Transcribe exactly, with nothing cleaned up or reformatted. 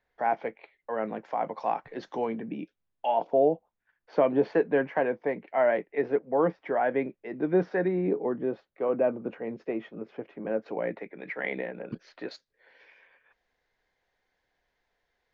traffic around like five o'clock is going to be awful. So I'm just sitting there trying to think, all right, is it worth driving into the city or just go down to the train station that's fifteen minutes away and taking the train in? And it's just,